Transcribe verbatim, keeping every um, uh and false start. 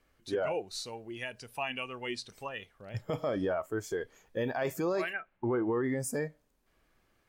to yeah. go. So we had to find other ways to play, right? Yeah, for sure. And I feel like, wait, what were you going to say?